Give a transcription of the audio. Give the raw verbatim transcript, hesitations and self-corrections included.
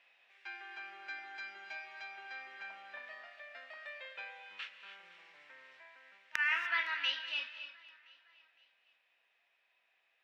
I'm gonna make it.